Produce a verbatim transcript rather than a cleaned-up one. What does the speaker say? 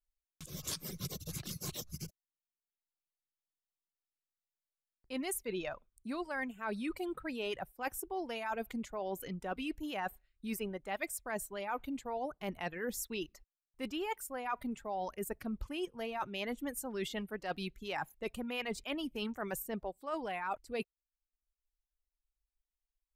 In this video, you'll learn how you can create a flexible layout of controls in W P F using the DevExpress Layout Control and Editor Suite. The D X Layout Control is a complete layout management solution for W P F that can manage anything from a simple flow layout to a